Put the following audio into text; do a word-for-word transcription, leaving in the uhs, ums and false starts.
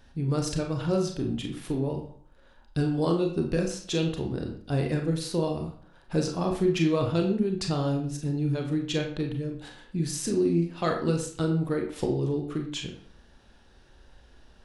You must have a husband, you fool, and one of the best gentlemen I ever saw has offered you a hundred times, and you have rejected him, you silly, heartless, ungrateful little creature.